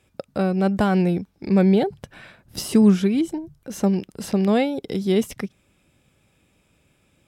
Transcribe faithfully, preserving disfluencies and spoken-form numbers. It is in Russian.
э, на данный момент всю жизнь со, со мной есть какие-то